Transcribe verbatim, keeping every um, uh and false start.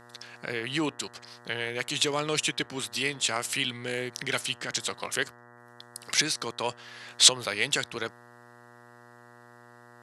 YouTube, jakieś działalności typu zdjęcia, filmy, grafika czy cokolwiek. Wszystko to są zajęcia, które